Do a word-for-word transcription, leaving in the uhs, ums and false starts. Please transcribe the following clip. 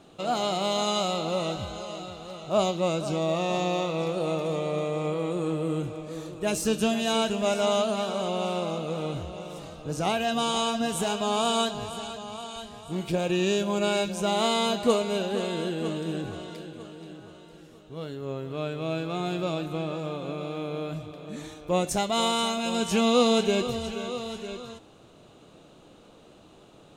آقا جان دست تو میار بالا بذار امام زمان اون کریمون امضا کنه وای وای وای وای وای وای وای با تمام وجودت